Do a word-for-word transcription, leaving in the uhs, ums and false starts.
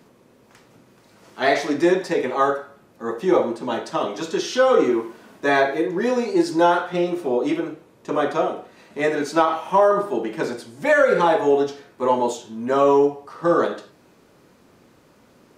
I actually did take an arc, or a few of them, to my tongue, just to show you that it really is not painful, even to my tongue, and that it's not harmful because it's very high voltage, but almost no current